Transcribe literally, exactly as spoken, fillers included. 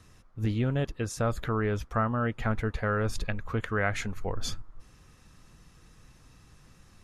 The unit is South Korea's primary counter-terrorist and quick reaction force.